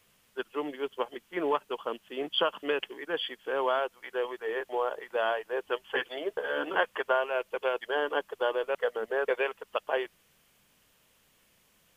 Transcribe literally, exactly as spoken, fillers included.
الجمله يصبح مئتين وواحد وخمسين شخص ماتوا الى شفاء وعادوا الى ولاياتهم والى عائلاتهم سالمين. ناكد على تبادل، ناكد على الكمامات، كذلك التقاعد